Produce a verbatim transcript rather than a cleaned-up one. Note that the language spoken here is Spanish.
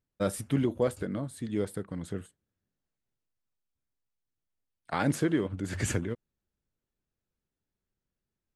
Así tú lo jugaste, ¿no? Sí llegaste a conocer. Ah, ¿en serio? Desde que salió.